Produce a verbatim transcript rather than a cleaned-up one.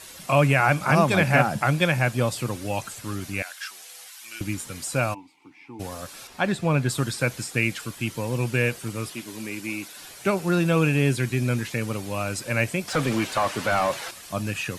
Oh yeah, I'm, I'm oh gonna have God. I'm gonna have y'all sort of walk through the actual movies themselves for sure. I just wanted to sort of set the stage for people a little bit, for those people who maybe don't really know what it is or didn't understand what it was. And I think something we've talked about on this show